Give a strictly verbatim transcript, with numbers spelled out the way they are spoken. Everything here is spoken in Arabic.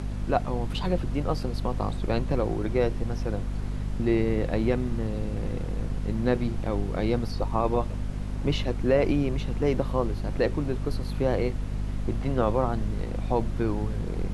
لا، هو مفيش حاجة في الدين أصلا اسمها تعصب. يعني أنت لو رجعت مثلا لأيام آه، النبي أو أيام الصحابة، مش هتلاقي مش هتلاقي ده خالص. هتلاقي كل القصص فيها إيه؟ الدين عبارة عن حب